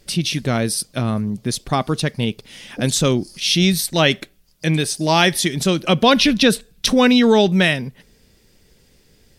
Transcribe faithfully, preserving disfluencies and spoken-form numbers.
teach you guys um, this proper technique. And so she's like in this live suit. And so a bunch of just twenty year old men